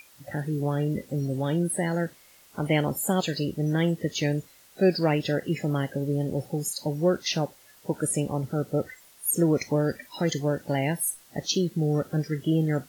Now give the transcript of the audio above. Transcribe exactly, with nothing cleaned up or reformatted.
Cathie Wine in the Wine Cellar. And then on Saturday, the ninth of June, food writer Aoife McElwain will host a workshop focusing on her book, Slow at Work, How to Work Less, Achieve More and Regain Your